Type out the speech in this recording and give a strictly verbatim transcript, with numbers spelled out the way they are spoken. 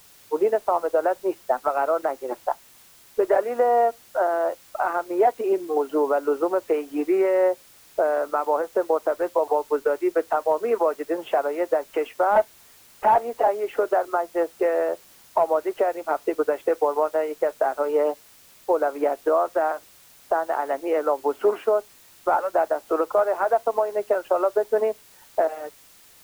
مسئولین سهام عدالت نیستن و قرار نگرفتن. به دلیل اهمیت این موضوع و لزوم پیگیری مباحث مرتبط با واگذاری به تمامی واجدین شرایط در کشور، طرحی تهیه شد در مجلس که آماده کردیم. هفته گذشته به عنوان یکی از طرح‌های اولویت دار در صحن علنی اعلام وصول شد و الان در دستور کار. هدف ما اینه که انشاءالله بتونیم